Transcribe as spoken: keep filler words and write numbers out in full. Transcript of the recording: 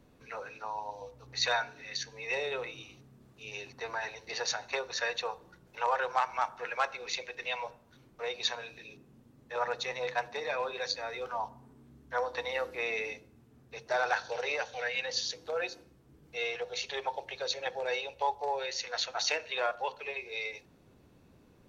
lo, lo, lo que sean eh, sumideros y, y el tema de limpieza de zanjeo que se ha hecho en los barrios más, más problemáticos que siempre teníamos por ahí, que son el, el, el barrio Chesney y el Cantera. Hoy, gracias a Dios, no, no hemos tenido que estar a las corridas por ahí en esos sectores. Eh, lo que sí tuvimos complicaciones por ahí un poco es en la zona céntrica de Apóstoles, eh,